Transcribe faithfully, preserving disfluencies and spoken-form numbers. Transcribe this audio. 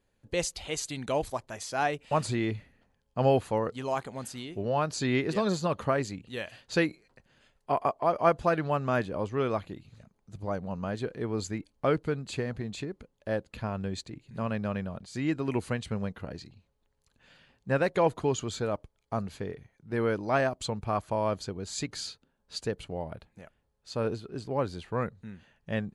Best test in golf, like they say. Once a year. I'm all for it. You like it once a year? Once a year, as yep. long as it's not crazy. Yeah. See, I, I, I played in one major. I was really lucky to play in one major. It was the Open Championship at Carnoustie, nineteen ninety-nine. It's the year the little Frenchman went crazy. Now, that golf course was set up unfair. There were layups on par fives that were six steps wide. Yeah. So it's as wide as this room. Mm. And